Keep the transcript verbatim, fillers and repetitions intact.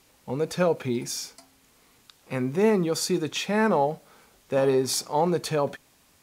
on the tailpiece, and then you'll see the channel that is on the tailpiece